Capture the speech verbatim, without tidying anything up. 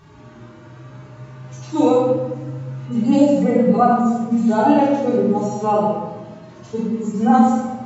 Что? Здесь были двадцать специально, что ли, послал, чтобы из нас